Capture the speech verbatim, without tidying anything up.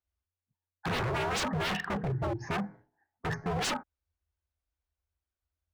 Аж було тяжко підвівся, постояв